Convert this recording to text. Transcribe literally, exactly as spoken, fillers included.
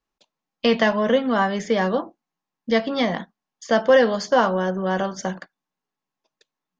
Eta gorringoa biziago? Jakina da, zapore gozoagoa du arrautzak.